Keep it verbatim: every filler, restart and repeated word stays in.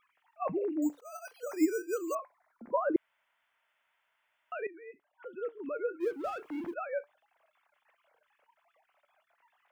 ابو موسیٰ اشعری رضی اللہ بخاری میں حضرت عمر رضی اللہ کی ہدایت